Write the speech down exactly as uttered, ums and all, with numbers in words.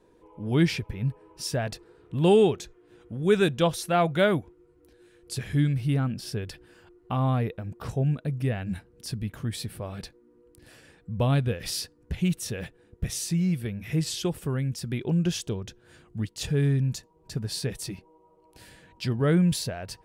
worshipping, said, Lord, whither dost thou go? To whom he answered, I am come again to be crucified. By this, Peter, perceiving his suffering to be understood, returned to the city. Jerome said